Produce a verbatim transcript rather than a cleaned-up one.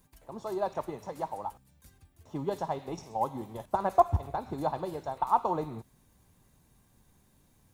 咁所以咧就變成七月一號啦。條約就係你情我願嘅，但係不平等條約係乜嘢？就係打到你唔